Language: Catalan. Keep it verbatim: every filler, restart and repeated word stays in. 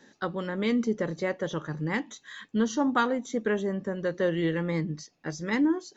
Abonaments i targetes o carnets no són vàlids si presenten deterioraments, esmenes